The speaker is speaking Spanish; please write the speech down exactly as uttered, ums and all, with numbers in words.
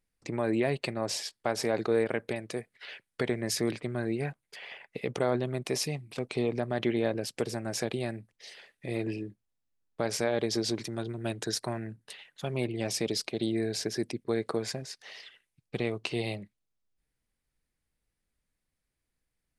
último día y que nos pase algo de repente, pero en ese último día eh, probablemente sí, lo que la mayoría de las personas harían, el pasar esos últimos momentos con familia, seres queridos, ese tipo de cosas. Creo que